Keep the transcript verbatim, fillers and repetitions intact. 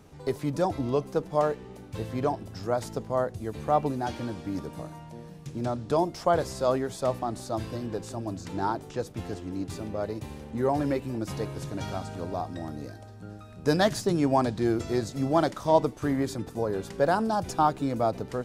If you don't look the part, if you don't dress the part, you're probably not going to be the part. You know, don't try to sell yourself on something that someone's not just because you need somebody. You're only making a mistake that's going to cost you a lot more in the end. The next thing you want to do is you want to call the previous employers, but I'm not talking about the person